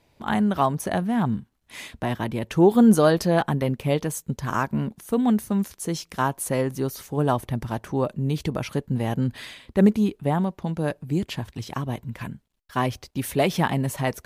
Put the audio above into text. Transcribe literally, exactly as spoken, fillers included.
einen Raum zu erwärmen. Bei Radiatoren sollte an den kältesten Tagen fünfundfünfzig Grad Celsius Vorlauftemperatur nicht überschritten werden, damit die Wärmepumpe wirtschaftlich arbeiten kann. Reicht die Fläche eines Heizkörpers